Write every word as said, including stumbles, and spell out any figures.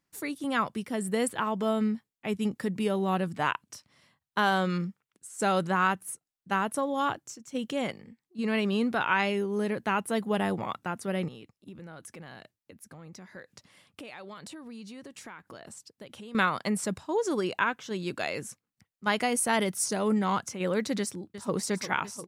freaking out because this album, I think, could be a lot of that. Um, so that's that's a lot to take in. You know what I mean? But I literally, that's like what I want. That's what I need, even though it's gonna it's going to hurt. Okay, I want to read you the track list that came out, and supposedly, actually, you guys, like I said, it's so not tailored to just post a track